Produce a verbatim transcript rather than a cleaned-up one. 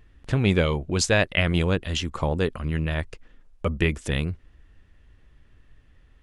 Tell me though, was that amulet, as you called it, on your neck a big thing?